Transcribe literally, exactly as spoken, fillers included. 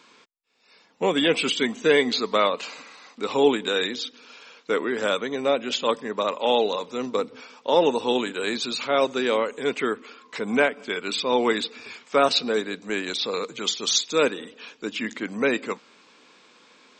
One of the interesting things about the holy days that we're having, and not just talking about all of them, but all of the holy days, is how they are interconnected. It's always fascinated me. It's a, just a study that you can make of